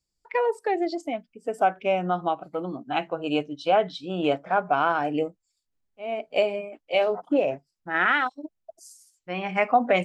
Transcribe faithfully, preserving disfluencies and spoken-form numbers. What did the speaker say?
Aquelas coisas de sempre, que você sabe que é normal para todo mundo, né? Correria do dia a dia, trabalho, é, é, é o que é. Mas vem a recompensa.